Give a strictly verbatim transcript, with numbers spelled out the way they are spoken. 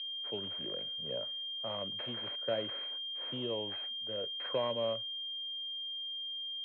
fully healing. Yeah. Um, Jesus Christ heals the trauma